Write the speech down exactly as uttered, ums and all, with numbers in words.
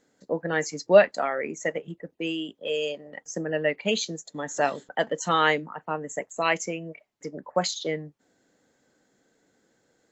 organise his work diary so that he could be in similar locations to myself. At the time, I found this exciting, didn't question